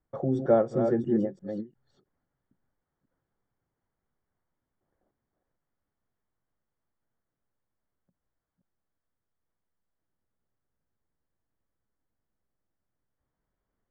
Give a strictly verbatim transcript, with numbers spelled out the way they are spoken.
juzgar sin sentimientos.